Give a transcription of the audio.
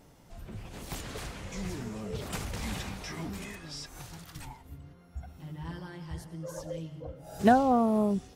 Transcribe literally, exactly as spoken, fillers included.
You will learn what beauty truly is. An ally has been slain. No.